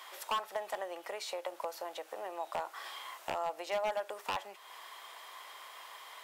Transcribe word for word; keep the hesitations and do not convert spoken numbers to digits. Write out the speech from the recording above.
confidence అనేది increase చేయడం కోసం అని చెప్పి మేము ఒక విజయవాడ టు ఫ్యాషన్